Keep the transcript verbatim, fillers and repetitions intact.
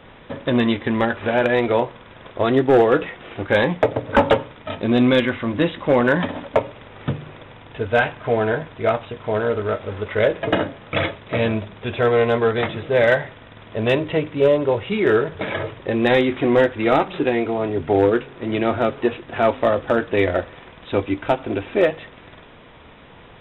and then you can mark that angle on your board, okay? And then measure from this corner to that corner, the opposite corner of the, of the tread, and determine a number of inches there. And then take the angle here, and now you can mark the opposite angle on your board, and you know how, diff how far apart they are. So if you cut them to fit,